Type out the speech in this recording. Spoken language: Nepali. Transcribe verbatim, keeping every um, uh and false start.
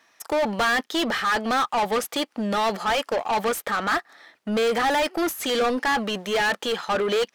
को बाँकी भागमा अवस्थित नभएको अवस्थामा मेघालयको शिलोङका विद्यार्थीहरूले